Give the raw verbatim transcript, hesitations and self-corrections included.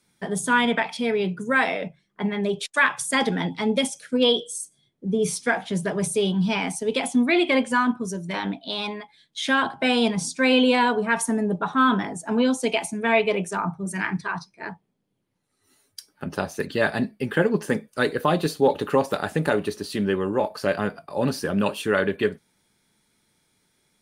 that the cyanobacteria grow and then they trap sediment, and this creates these structures that we're seeing here. So we get some really good examples of them in Shark Bay in Australia. We have some in the Bahamas, and we also get some very good examples in Antarctica. Fantastic. Yeah. And incredible to think, like, if I just walked across that, I think I would just assume they were rocks. I, I honestly, I'm not sure I would have given